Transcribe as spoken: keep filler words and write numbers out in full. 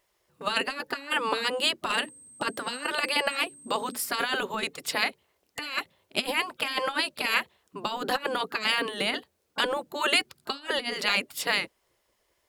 वर्गाकार मांगी पर पतवार लगेनाइ बहुत सरल होइत छै, तेँ एहन कैनोयकेँ बौधा नौकायन लेल अनुकूलित कऽ लेल जाइत छै।